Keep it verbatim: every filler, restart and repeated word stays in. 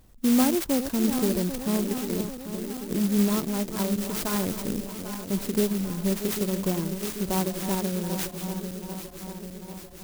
You might as well come to it and tell the truth that you do not like our society than to give him his little glance without a shadow of a